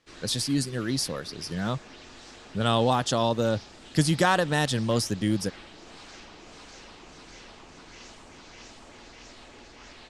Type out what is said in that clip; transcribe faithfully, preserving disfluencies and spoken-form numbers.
That's just using your resources, you know? And then I'll watch all the, because you got to imagine most of the dudes that